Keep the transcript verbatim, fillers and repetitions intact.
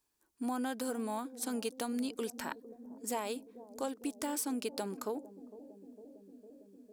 मनधर्म संगीतमनि उल्था, जाय कल्पिता संगीतमखौ